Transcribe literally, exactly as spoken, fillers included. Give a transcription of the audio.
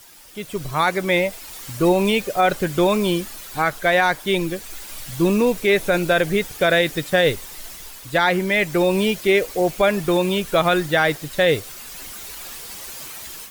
किछु भाग में डोंगीक अर्थ डोंगी आ कयाकिंग दुनू के संदर्भित करैत छै, जाहिमे डोंगी के ओपन डोंगी कहल जाइत छै।